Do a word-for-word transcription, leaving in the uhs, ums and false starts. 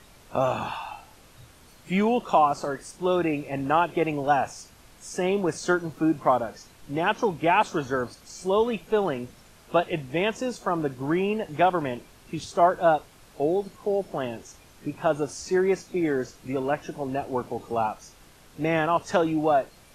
Uh, fuel costs are exploding and not getting less. Same with certain food products. Natural gas reserves slowly filling, but advances from the green government to start up old coal plants because of serious fears the electrical network will collapse. Man, I'll tell you what,